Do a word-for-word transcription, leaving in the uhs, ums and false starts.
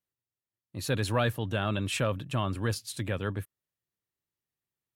He set his rifle down and shoved John's wrists together before